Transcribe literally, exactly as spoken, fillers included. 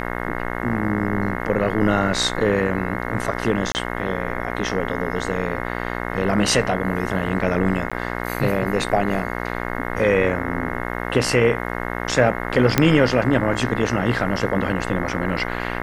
por algunas eh, facciones eh, aquí, sobre todo desde eh, la meseta, como le dicen allí en Cataluña, eh, de España, eh, que se, o sea, que los niños, las niñas, bueno, has dicho que tienes una hija, no sé cuántos años tiene más o menos,